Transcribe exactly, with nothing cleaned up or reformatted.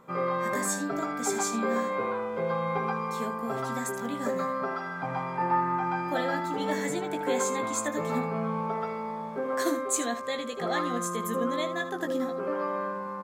私にとって写真は記憶を引き出すトリガーなの。これは君が初めて悔し泣きした時の、こっちは二人で川に落ちてずぶ濡れになった時の